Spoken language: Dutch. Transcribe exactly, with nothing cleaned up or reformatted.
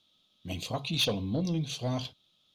Mijn fractie zal een mondelinge vraag